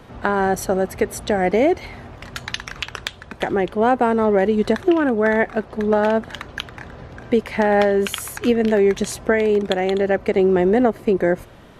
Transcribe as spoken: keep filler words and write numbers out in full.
Uh, so let's get started. I've got my glove on already. You definitely want to wear a glove because even though you're just spraying, but I ended up getting my middle finger